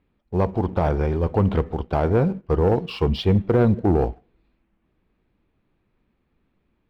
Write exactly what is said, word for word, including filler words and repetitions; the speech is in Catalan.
La portada i la contraportada, però, són sempre en color.